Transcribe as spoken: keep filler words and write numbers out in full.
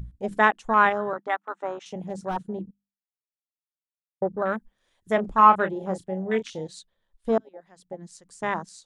If that trial or deprivation has left me nobler, then poverty has been riches, failure has been a success.